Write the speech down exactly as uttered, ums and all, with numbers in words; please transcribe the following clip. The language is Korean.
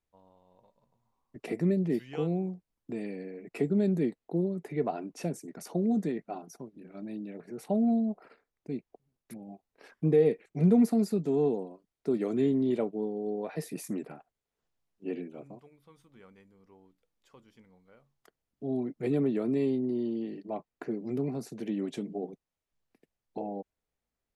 어, 개그맨도 주연, 있고, 네, 개그맨도 있고 되게 많지 않습니까? 성우도, 아, 성, 연예인이라고 해서 성우도 있고, 뭐. 근데 운동선수도 또 연예인이라고 할 수 있습니다. 예를 들어서. 운동선수도 연예인으로 쳐주시는 건가요? 어, 왜냐면 연예인이 막 그 운동선수들이 요즘 뭐, 어,